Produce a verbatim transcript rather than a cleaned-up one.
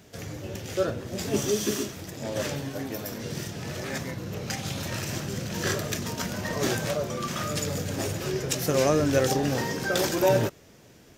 sir ಒಳಗೆ ಒಂದೆರಡು room